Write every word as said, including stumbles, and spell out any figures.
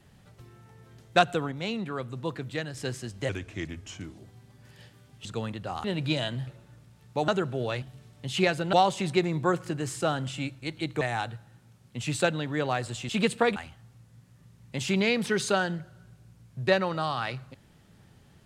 that the remainder of the book of Genesis is dedicated to. She's going to die. And again, but another boy, and she has a, while she's giving birth to this son, she, it, it goes bad, and she suddenly realizes she, she gets pregnant. And she names her son Ben-Oni.